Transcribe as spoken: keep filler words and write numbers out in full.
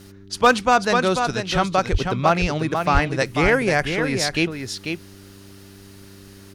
SpongeBob then SpongeBob goes to the chum bucket with the money, only to find that Gary actually escaped